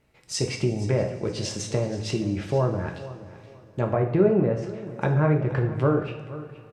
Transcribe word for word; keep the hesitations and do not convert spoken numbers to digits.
sixteen bit, which is the standard C D format. Now by doing this, I'm having to convert